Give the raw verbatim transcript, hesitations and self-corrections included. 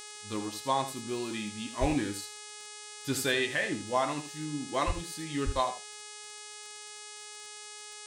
the responsibility, the onus to say, hey, why don't you, why don't we see your thought